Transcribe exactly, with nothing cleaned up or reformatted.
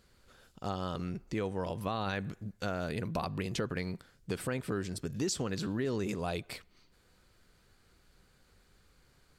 um, the overall vibe, uh, you know, Bob reinterpreting the Frank versions, but this one is really like,